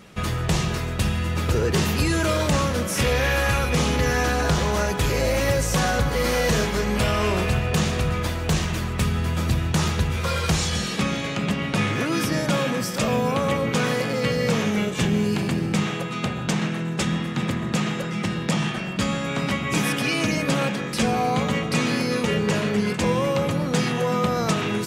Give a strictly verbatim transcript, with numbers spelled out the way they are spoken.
But if you don't wanna tell me now, I guess I'll never know. Losing almost all my energy. It's getting hard to talk to you, and I'm the only one who